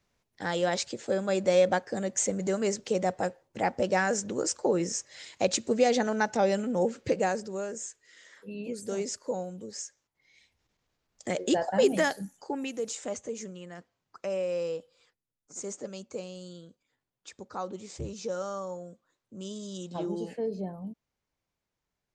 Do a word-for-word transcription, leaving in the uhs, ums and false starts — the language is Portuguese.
Aí eu acho que foi uma ideia bacana que você me deu mesmo, porque aí dá pra, pra pegar as duas coisas. É tipo viajar no Natal e Ano Novo, pegar as duas, os Isso, dois combos. É, e comida, exatamente. comida de festa junina? É, vocês também têm, tipo, caldo de feijão, Caldo de milho. feijão.